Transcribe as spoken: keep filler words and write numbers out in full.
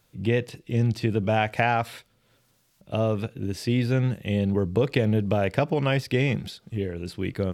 get into the back half of the season, and we're bookended by a couple of nice games here this week.